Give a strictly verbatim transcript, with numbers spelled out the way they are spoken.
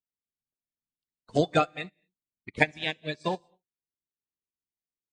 Cole Gutman, Mackenzie Entwistle,